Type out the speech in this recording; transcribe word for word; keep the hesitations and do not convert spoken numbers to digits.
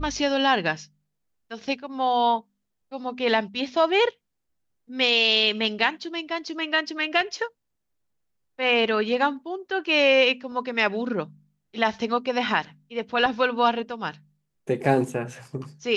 demasiado largas. Entonces, como, como que la empiezo a ver, me, me engancho, me engancho, me engancho, me engancho, pero llega un punto que como que me aburro y las tengo que dejar y después las vuelvo a retomar. Te cansas. Sí,